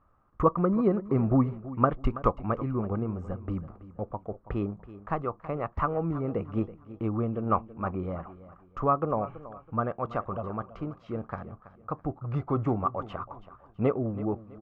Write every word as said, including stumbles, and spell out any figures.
Twak manyien e mbui mar TikTok ma iluongo ni Mzabibu okwako piny ka jo Kenya tang'o miendegi e wendno magihero. Twagno mane ochako ndalo matin chien kanyo kapok giko juma ochako ne owuok